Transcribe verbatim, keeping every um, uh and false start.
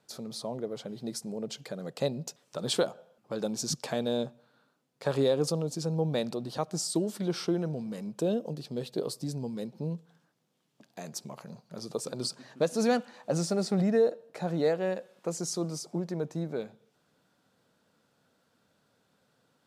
von einem Song, der wahrscheinlich nächsten Monat schon keiner mehr kennt, dann ist schwer. Weil dann ist es keine Karriere, sondern es ist ein Moment. Und ich hatte so viele schöne Momente und ich möchte aus diesen Momenten eins machen. Also das eine, weißt du, was ich meine? Also so eine solide Karriere, das ist so das Ultimative.